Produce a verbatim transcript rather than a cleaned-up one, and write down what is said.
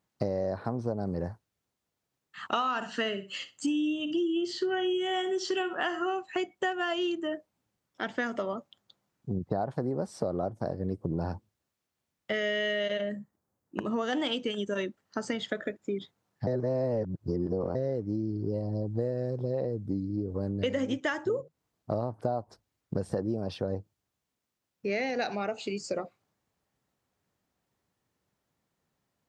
آه حمزة نمرة. اه عارفاه. تيجي شوية نشرب قهوة في حتة بعيدة. عارفاها طبعا. انت عارفة دي بس ولا عارفة أغاني كلها؟ آه. هو غنى ايه تاني طيب؟ حاسة مش فاكرة كتير. بلادي الوادي يا بلدي ايه ده، وانا. دي بتاعته؟ اه بتاعته، بس قديمة شوية. ياه لا معرفش دي الصراحة.